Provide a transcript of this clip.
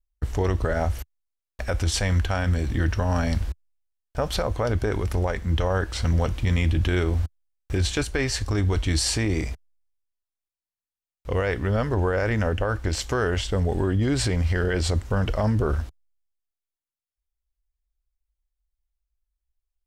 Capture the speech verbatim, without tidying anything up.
photograph at the same time as you're drawing. Helps out quite a bit with the light and darks and what you need to do. It's just basically what you see. Alright, remember we're adding our darkest first, and what we're using here is a burnt umber.